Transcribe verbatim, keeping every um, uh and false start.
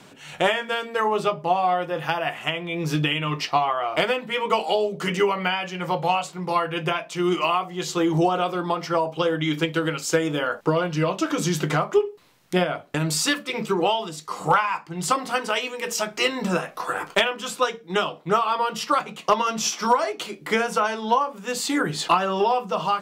And then there was a bar that had a hanging Zdeno Chara. And then people go, oh, could you imagine if a Boston bar did that too? Obviously, what other Montreal player do you think they're gonna say there? Brian Gionta, because he's the captain? Yeah. And I'm sifting through all this crap, and sometimes I even get sucked into that crap. And I'm just like, no, no, I'm on strike. I'm on strike because I love this series. I love the hockey.